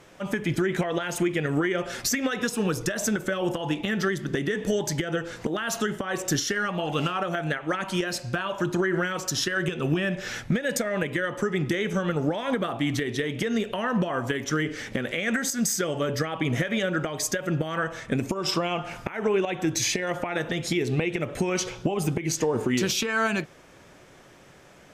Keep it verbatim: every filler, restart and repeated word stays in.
one fifty-three card last weekend in Rio. Seemed like this one was destined to fail with all the injuries, but they did pull it together. The last three fights, Teixeira, Maldonado having that Rocky-esque bout for three rounds, Teixeira getting the win, Minotauro Nogueira proving Dave Herman wrong about B J J, getting the armbar victory, and Anderson Silva dropping heavy underdog Stephan Bonnar in the first round. I really like the Teixeira fight. I think he is making a push. What was the biggest story for you? Teixeira and a